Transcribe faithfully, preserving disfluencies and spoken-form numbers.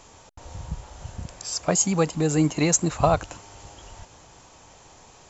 спасибо тебе за интересный факт